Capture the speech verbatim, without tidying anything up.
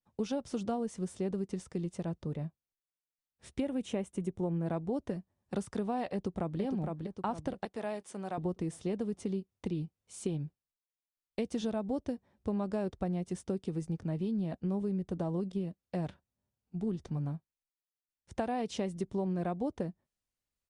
уже обсуждалось в исследовательской литературе. В первой части дипломной работы, раскрывая эту проблему, эту автор опирается на работы исследователей три семь. Эти же работы помогают понять истоки возникновения новой методологии Р. Бультмана. Вторая часть дипломной работы